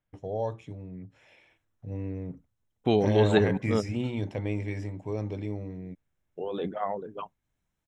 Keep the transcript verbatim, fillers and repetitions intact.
rock, um, um, Pô, é, Los um Hermanos. rapzinho também de vez em quando ali, um. Pô, legal, legal.